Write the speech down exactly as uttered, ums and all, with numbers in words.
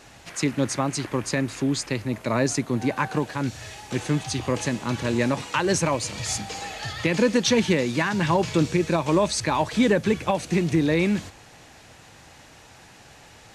zählt nur zwanzig Prozent, Fußtechnik dreißig und die Akro kann mit fünfzig Prozent Anteil ja noch alles rausreißen. Der dritte Tscheche, Jan Haupt und Petra Holowska, auch hier der Blick auf den Delane.